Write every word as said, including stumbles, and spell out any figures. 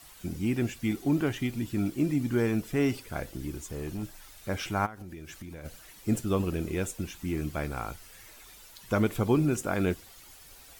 in jedem Spiel unterschiedlichen individuellen Fähigkeiten jedes Helden erschlagen den Spieler, insbesondere in den ersten Spielen, beinahe. Damit verbunden ist eine